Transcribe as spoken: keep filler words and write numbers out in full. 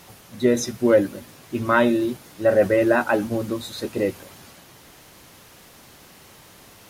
Jesse vuelve, y Miley le revela al mundo su secreto.